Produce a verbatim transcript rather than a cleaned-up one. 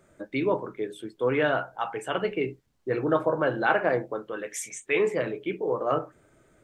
Antigua, porque su historia, a pesar de que de alguna forma es larga en cuanto a la existencia del equipo, ¿verdad?